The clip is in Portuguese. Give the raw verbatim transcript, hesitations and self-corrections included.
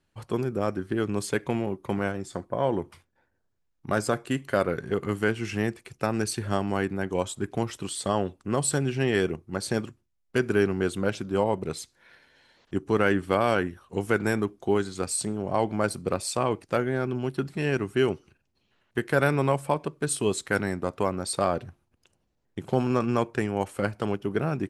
Oportunidade, viu? Não sei como, como é aí em São Paulo, mas aqui, cara, eu, eu vejo gente que tá nesse ramo aí de negócio de construção, não sendo engenheiro, mas sendo pedreiro mesmo, mestre de obras, e por aí vai, ou vendendo coisas assim, ou algo mais braçal, que tá ganhando muito dinheiro, viu? Porque querendo ou não, falta pessoas querendo atuar nessa área. E como n- não tem uma oferta muito grande,